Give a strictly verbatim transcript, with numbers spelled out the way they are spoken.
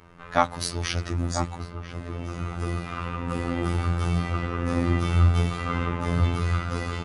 Kako slušati muziku?